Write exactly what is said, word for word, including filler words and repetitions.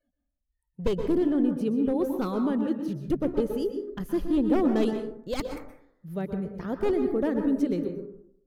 దగ్గరలోని జిమ్లో సామాన్లు జిడ్డు పట్టేసి అసహ్యంగా ఉన్నాయి. యాక్! వాటిని తాకాలని కూడా అనిపించలేదు.